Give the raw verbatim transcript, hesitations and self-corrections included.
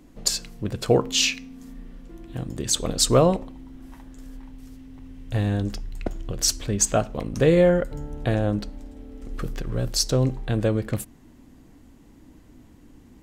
with a torch. And this one as well. And let's place that one there and put the redstone, and then we can